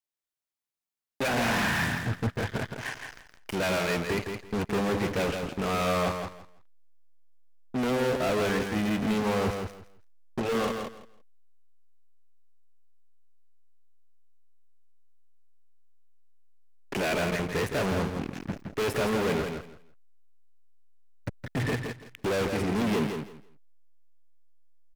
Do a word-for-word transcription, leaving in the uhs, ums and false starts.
Claramente, un promo que Carlos no, no, a ver, si vimos, no, claramente, está muy, pero está muy bueno. Claro que sí, muy bien.